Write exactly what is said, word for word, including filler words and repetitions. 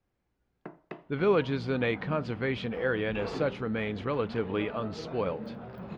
The village is in a conservation area and as such remains relatively unspoilt.